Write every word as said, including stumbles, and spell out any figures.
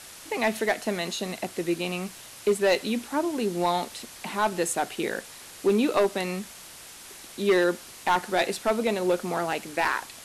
thing I forgot to mention at the beginning is that you probably won't have this up here. When you open your Acrobat, it's probably going to look more like that.